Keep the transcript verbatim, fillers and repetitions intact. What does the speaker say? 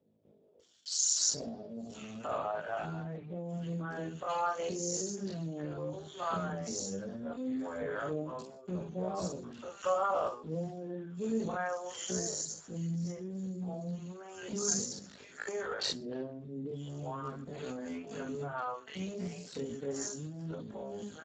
Alright, my body is still flying somewhere above the walls above. While this is only spirit wandering about the invincible